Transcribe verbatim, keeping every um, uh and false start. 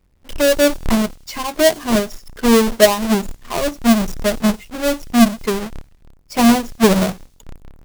located at Charbot House School, where his house minister introduced him to Charles Wheeler.